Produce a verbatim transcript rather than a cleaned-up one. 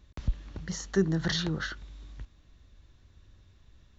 бесстыдно врешь